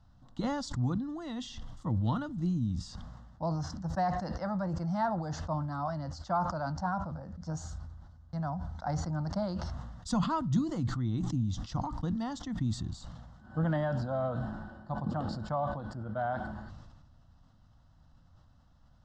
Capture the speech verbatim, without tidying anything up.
Guest wouldn't wish for one of these. Well, the, the fact that everybody can have a wishbone now and it's chocolate on top of it, just, you know, icing on the cake. So how do they create these chocolate masterpieces? We're going to add uh, a couple chunks of chocolate to the back.